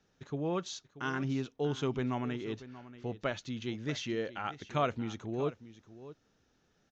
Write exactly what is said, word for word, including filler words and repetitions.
Awards, and he has also been nominated for Best D J this year at the Cardiff Music Award.